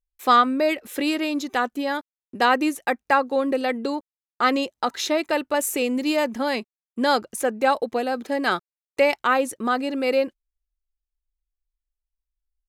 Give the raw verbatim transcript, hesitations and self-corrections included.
farm made free range तांतयां, दादीज अट्टा गोंड लड्डू आनी अक्षयकल्प सेंद्रीय धंय नग सद्या उपलब्ध ना, ते आयज मागीर मेरेन